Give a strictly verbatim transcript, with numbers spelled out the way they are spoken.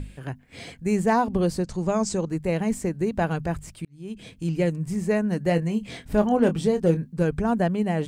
Des arbres se trouvant sur des terrains cédés par un particulier il y a une dizaine d'années feront l'objet d'un, d'un plan d'aménagement